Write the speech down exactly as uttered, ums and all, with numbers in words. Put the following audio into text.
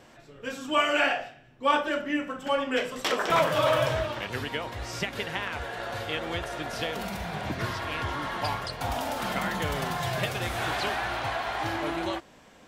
This is where it at. Go out there and beat it for twenty minutes. Let's go. Let's go. And here we go. Second half in Winston-Salem. Here's Andrew Parr. Cargo's pivoting for two.